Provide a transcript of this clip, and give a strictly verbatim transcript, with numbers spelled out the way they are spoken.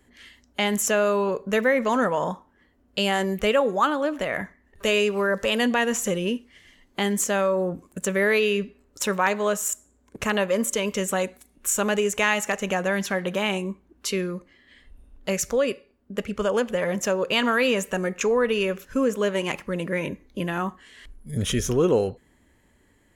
And so they're very vulnerable and they don't want to live there. They were abandoned by the city. And so it's a very survivalist kind of instinct is like some of these guys got together and started a gang to exploit the people that live there. And so Anne Marie is the majority of who is living at Cabrini Green, you know? And she's a little